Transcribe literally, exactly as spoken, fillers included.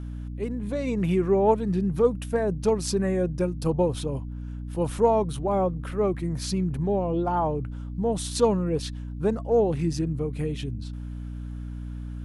In vain he roared and invoked fair Dulcinea del Toboso, for Frog's wild croaking seemed more loud, more sonorous than all his invocations.